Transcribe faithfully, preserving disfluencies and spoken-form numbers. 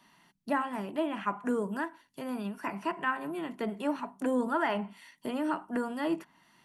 Do là đây là học đường á, cho nên là những khoảnh khắc đó giống như là tình yêu học đường á bạn. Tình yêu học đường ấy